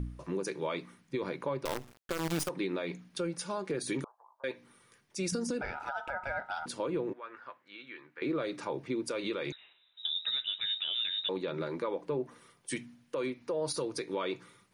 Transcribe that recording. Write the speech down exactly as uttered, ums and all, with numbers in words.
五個席位，呢個係該黨近二十年嚟最差嘅選舉模式。自新西蘭採用混合議員比例投票制以嚟，有人能夠獲到絕對多數席位。